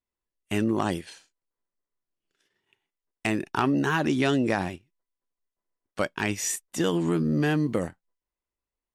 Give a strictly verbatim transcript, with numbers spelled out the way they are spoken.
in life. And I'm not a young guy, but I still remember